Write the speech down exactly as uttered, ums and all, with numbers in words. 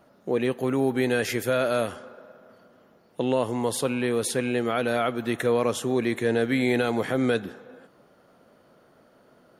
ولقلوبنا شفاء. اللهم صل وسلم على عبدك ورسولك نبينا محمد